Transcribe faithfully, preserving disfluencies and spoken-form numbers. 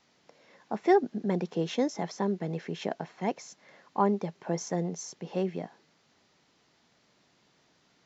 A few medications have some beneficial effects on their person's behaviour.